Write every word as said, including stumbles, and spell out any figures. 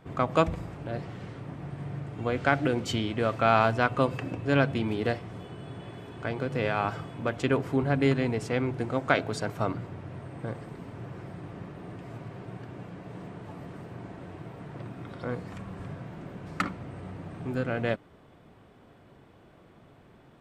cao cấp đấy, với các đường chỉ được uh, gia công rất là tỉ mỉ đây. Các anh có thể uh, bật chế độ Full hát đê lên để xem từng góc cạnh của sản phẩm. Đấy. Đấy. Rất là đẹp.